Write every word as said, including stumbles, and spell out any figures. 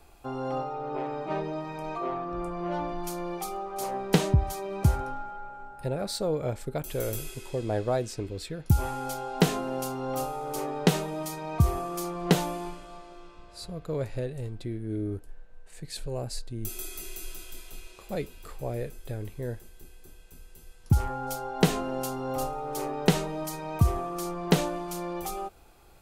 And I also uh, forgot to record my ride cymbals here. So I'll go ahead and do fixed velocity quite quiet down here.